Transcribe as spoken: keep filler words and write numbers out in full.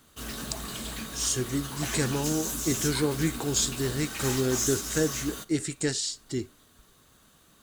Ce médicament est aujourd'hui considéré comme de faible efficacité.